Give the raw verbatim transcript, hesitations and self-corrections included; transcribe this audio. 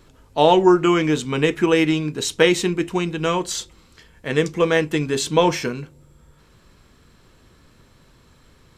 All we're doing is manipulating the space in between the notes and implementing this motion